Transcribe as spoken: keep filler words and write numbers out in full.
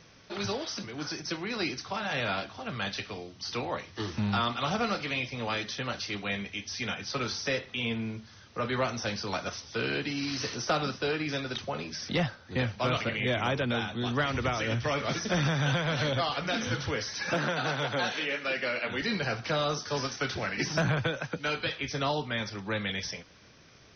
It was awesome. It was. It's a really. It's quite a uh, quite a magical story. Mm-hmm. um, and I hope I'm not giving anything away too much here. When it's you know it's sort of set in. Would I be right in saying sort of like the thirties, at the start of the thirties, end of the twenties? Yeah, yeah. I'm not giving yeah, I don't know. That, roundabout. Yeah. Oh, and that's the twist. At the end, they go, and we didn't have cars because it's the twenties. No, but it's an old man sort of reminiscing.